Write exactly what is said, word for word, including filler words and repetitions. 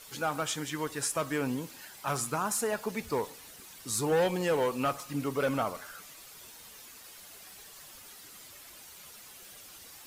možná v našem životě stabilní a zdá se, jako by to zlo mělo nad tím dobrem navrch.